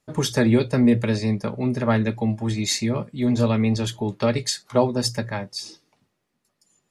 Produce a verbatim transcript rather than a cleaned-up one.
La posterior també presenta un treball de composició i uns elements escultòrics prou destacats.